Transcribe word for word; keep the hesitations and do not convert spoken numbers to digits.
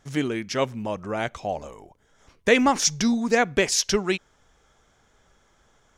village of Mudrack Hollow. They must do their best to reach...